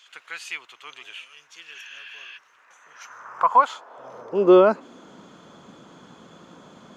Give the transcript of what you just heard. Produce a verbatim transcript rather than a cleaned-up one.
Так красиво тут выглядишь. Интересно, похож? Ну да.